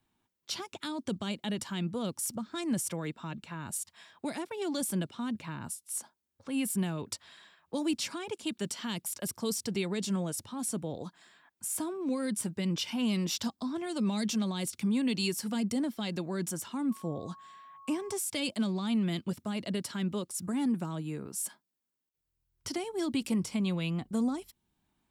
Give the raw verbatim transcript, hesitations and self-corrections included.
Check out the Bite at a Time Books Behind the Story podcast, wherever you listen to podcasts. Please note, while we try to keep the text as close to the original as possible, some words have been changed to honor the marginalized communities who've identified the words as harmful, and to stay in alignment with Bite at a Time Books' brand values. Today we'll be continuing the life